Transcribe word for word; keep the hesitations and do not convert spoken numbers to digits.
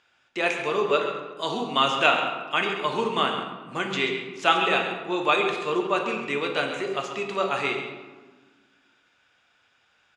त्याचबरोबर अहू माजदा आणि अहुरमान म्हणजे चांगल्या व वाईट स्वरूपातील देवतांचे अस्तित्व आहे.